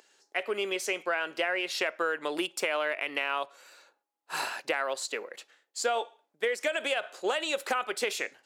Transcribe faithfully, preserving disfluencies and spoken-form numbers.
Equanimeous Saint Brown, Darius Shepard, Malik Taylor, and now Darrell Stewart. So there's going to be a plenty of competition